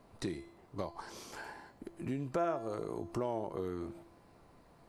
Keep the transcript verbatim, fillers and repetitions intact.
Bon, d'une part, euh, au plan euh,